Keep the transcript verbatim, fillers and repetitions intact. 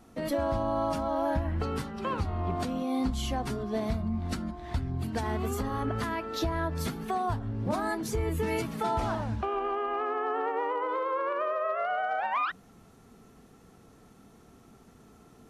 Door, you'd be in trouble then. By the time I count to four, one, two, three, four.